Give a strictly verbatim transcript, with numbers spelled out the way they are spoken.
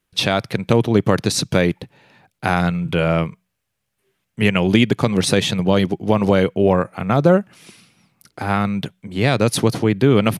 chat can totally participate and uh, you know, lead the conversone one way or another. And yeah, that's what we do. And of